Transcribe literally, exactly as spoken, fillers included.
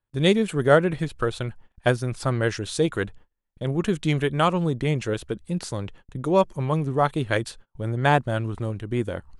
The natives regarded his person as in some measure sacred, and would have deemed it not only dangerous but insolent to go up among the rocky heights when the madman was known to be there.